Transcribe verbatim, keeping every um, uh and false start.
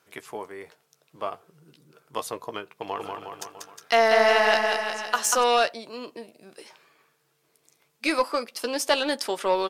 Hur får vi bara vad som kommer ut på morgonen? morgon, morgon, morgon. Eh, alltså... Gud vad sjukt, för nu ställer ni två frågor